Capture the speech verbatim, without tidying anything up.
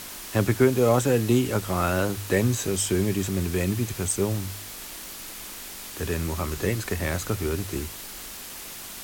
Han begyndte også at le og græde, danse og synge ligesom en vanvittig person. Da den muhammedanske hersker hørte det,